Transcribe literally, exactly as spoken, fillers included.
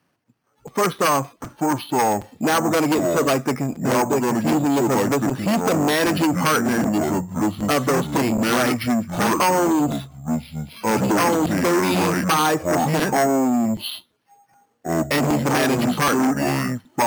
First off, first off, now we're going to get into like the, the, the confusingness of business. He's the managing partner of those teams, right? He owns, he owns thirty-five percent, and he's the managing partner.